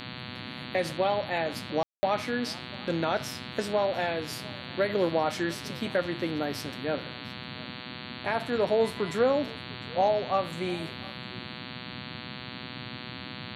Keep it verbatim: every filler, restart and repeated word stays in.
as well as lock washers, the nuts, as well as regular washers to keep everything nice and together. After the holes were drilled, all of the